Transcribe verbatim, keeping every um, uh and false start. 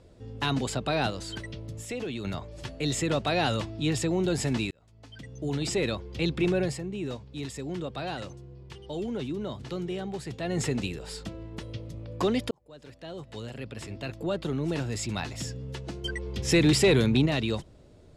Ambos apagados. cero y uno. El cero apagado y el segundo encendido. uno y cero. El primero encendido y el segundo apagado. O uno y uno, donde ambos están encendidos. Con estos cuatro estados podés representar cuatro números decimales. cero y cero en binario,